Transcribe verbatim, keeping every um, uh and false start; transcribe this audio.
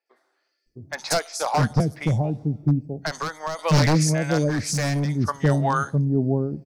and touch the hearts, touch of, people, the hearts of people and bring revelation and, bring revelation and understanding, understanding from your word. From your word.